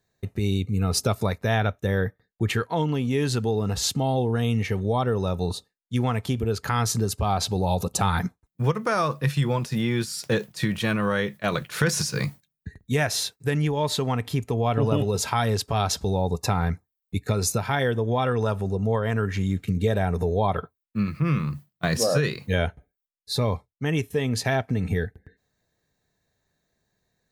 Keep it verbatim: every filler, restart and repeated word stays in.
It'd be, you know, stuff like that up there, which are only usable in a small range of water levels. You want to keep it as constant as possible all the time. What about if you want to use it to generate electricity? Yes, then you also want to keep the water mm-hmm. level as high as possible all the time, because the higher the water level, the more energy you can get out of the water. Mm-hmm. I right. see. Yeah. So many things happening here.